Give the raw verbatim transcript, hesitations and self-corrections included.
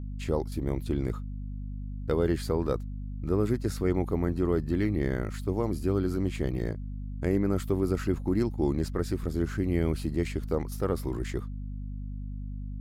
— чал Семен Тельных. «Товарищ солдат, доложите своему командиру отделения, что вам сделали замечание, а именно, что вы зашли в курилку, не спросив разрешения у сидящих там старослужащих».